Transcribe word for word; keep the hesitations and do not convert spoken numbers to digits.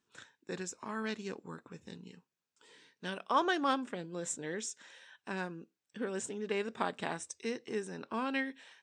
that is already at work within you. Now, to all my mom friend listeners um, who are listening today to the podcast, it is an honor